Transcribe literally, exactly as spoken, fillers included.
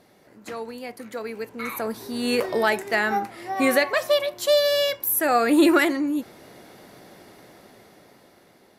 Joey, I took Joey with me, so he liked them. He was like, my favorite chips! So he went and he